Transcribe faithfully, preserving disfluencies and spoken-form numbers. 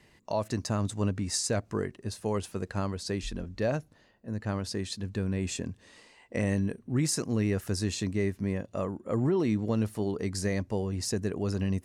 oftentimes want to be separate as far as for the conversation of death and the conversation of donation. And recently, a physician gave me a, a, a really wonderful example. He said that it wasn't anything